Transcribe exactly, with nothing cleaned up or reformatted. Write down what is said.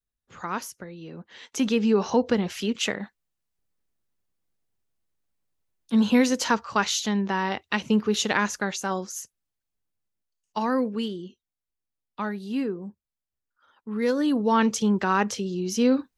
prosper you, to give you a hope and a future. And here's a tough question that I think we should ask ourselves. Are we, are you really wanting God to use you?